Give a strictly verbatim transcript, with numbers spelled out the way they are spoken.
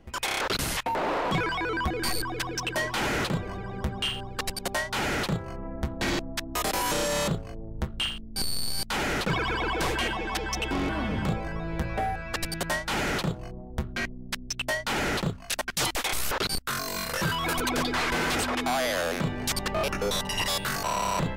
Iron.